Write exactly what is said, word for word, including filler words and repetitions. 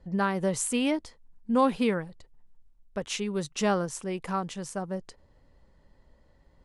neither see it nor hear it, but she was jealously conscious of it.